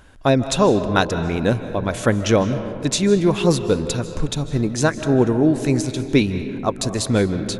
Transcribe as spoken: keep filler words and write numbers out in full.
I am told, Madam Mina, by my friend John, that you and your husband have put up in exact order all things that have been, up to this moment.